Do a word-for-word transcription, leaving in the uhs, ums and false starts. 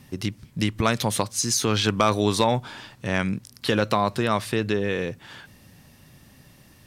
Des, des plaintes sont sorties sur Gilbert Rozon, euh, qu'elle a tenté, en fait, de...